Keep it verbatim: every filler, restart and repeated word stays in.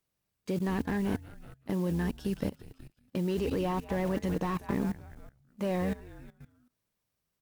did not earn it, and would not keep it. Immediately after, I went to the bathroom. There,